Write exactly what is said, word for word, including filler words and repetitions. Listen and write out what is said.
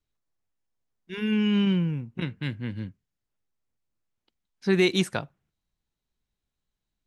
うーん。うん、うん、うん、うん。それでいいですか？